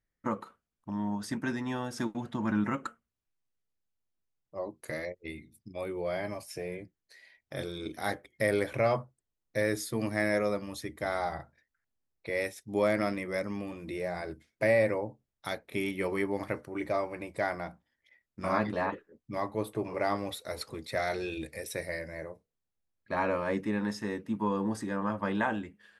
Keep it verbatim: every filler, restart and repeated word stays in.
Rock. Como siempre he tenido ese gusto por el rock. Ok, muy bueno, sí. El, a- el rock es un género de música que es bueno a nivel mundial, pero aquí yo vivo en República Dominicana, no, Ah, claro, no acostumbramos a escuchar ese género. claro, ahí tienen ese tipo de música más bailable.